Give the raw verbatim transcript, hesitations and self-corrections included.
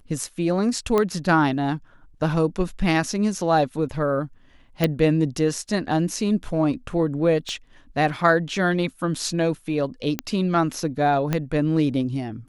His feelings towards Dinah, the hope of passing his life with her, had been the distant, unseen point toward which that hard journey from Snowfield eighteen months ago had been leading him.